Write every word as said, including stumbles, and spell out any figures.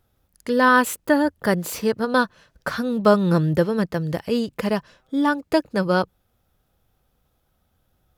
ꯀ꯭ꯂꯥꯁꯇ ꯀꯟꯁꯦꯞ ꯑꯃ ꯈꯪꯕ ꯉꯝꯗꯕ ꯃꯇꯝꯗ ꯑꯩ ꯈꯔ ꯂꯥꯡꯇꯛꯅꯕ